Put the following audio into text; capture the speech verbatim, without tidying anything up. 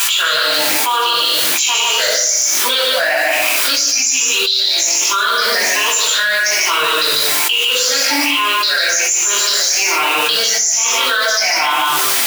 body, Texas, network. This distribution is defined in the first character code. If the second character is expressed as zero, it is a standardized error.